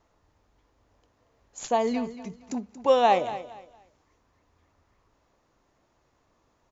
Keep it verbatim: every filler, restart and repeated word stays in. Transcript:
салют ты тупая